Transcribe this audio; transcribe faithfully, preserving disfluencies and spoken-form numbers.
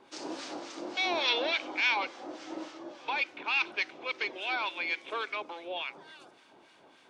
Oh, look out! Mike Kostick flipping wildly in turn number one.